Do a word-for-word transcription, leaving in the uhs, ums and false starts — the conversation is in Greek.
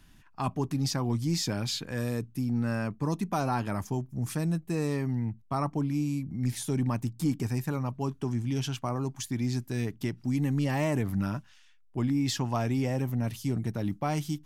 από την εισαγωγή σας, ε, την ε, πρώτη παράγραφο που μου φαίνεται ε, πάρα πολύ μυθιστορηματική, και θα ήθελα να πω ότι το βιβλίο σας, παρόλο που στηρίζεται και που είναι μία έρευνα, πολύ σοβαρή έρευνα αρχείων κτλ., έχει